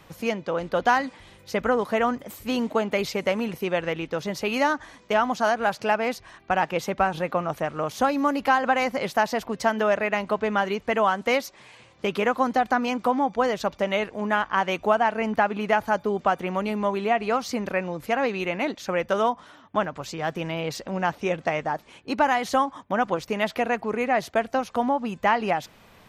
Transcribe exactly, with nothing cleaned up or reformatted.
por ciento. En total se produjeron cincuenta y siete mil ciberdelitos. Enseguida te vamos a dar las claves para que sepas reconocerlos. Soy Mónica Álvarez, estás escuchando Herrera en COPE Madrid, pero antes te quiero contar también cómo puedes obtener una adecuada rentabilidad a tu patrimonio inmobiliario sin renunciar a vivir en él, sobre todo, bueno, pues si ya tienes una cierta edad. Y para eso, bueno, pues tienes que recurrir a expertos como Vitalias.